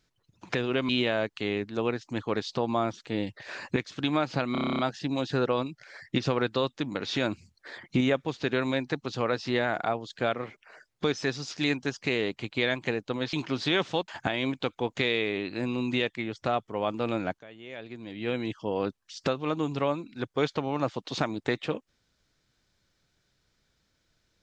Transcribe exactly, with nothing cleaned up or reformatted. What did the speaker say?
que dure mi día, que logres mejores tomas, que le exprimas al máximo ese dron y sobre todo tu inversión. Y ya posteriormente, pues ahora sí a, a buscar pues esos clientes que, que quieran que le tomes inclusive fotos. A mí me tocó que en un día que yo estaba probándolo en la calle, alguien me vio y me dijo, ¿estás volando un dron? ¿Le puedes tomar unas fotos a mi techo?